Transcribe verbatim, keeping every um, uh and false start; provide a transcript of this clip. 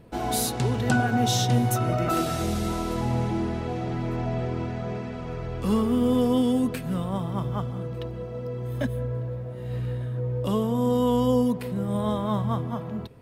Oh God, oh God.